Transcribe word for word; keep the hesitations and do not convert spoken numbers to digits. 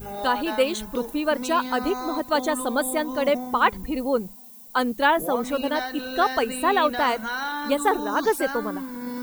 काही देश पृथ्वीवरच्या अधिक महत्त्वाच्या समस्यांकडे पाठ फिरवून अंतराळ संशोधनात इतका पैसा लावतायत याचा रागच येतो मला.